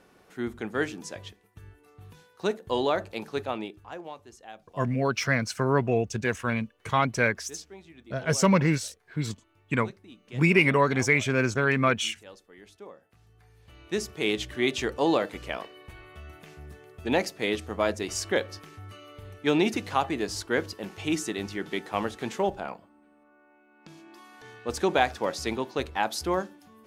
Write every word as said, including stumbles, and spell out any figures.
Approve conversion section. Click O L A R C and click on the I want this app are more transferable to different contexts. This brings you to the uh, as someone who's site. who's you know leading an organization that is very much details for your store. This page creates your O L A R C account. The next page provides a script. You'll need to copy this script and paste it into your BigCommerce control panel. Let's go back to our single-click app store